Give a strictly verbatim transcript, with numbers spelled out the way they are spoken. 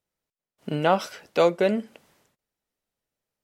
Nach Doggen